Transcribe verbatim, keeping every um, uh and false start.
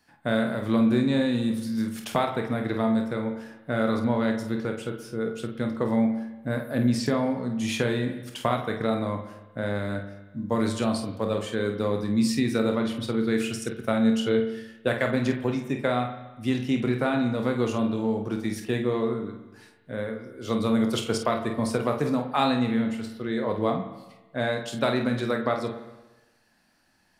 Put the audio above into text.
w Londynie i w, w czwartek nagrywamy tę rozmowę jak zwykle przed, przed piątkową emisją. Dzisiaj w czwartek rano Boris Johnson podał się do dymisji. Zadawaliśmy sobie tutaj wszyscy pytanie, czy jaka będzie polityka Wielkiej Brytanii, nowego rządu brytyjskiego, rządzonego też przez partię konserwatywną, ale nie wiemy przez który odłam. Czy dalej będzie tak bardzo